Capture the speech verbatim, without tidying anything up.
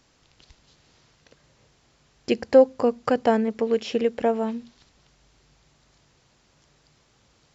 тик ток как катаны получили права